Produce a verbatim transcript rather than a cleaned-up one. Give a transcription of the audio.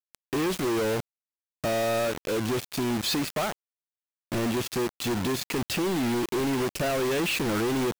Israel uh, just to cease fire and just to, to discontinue any retaliation or any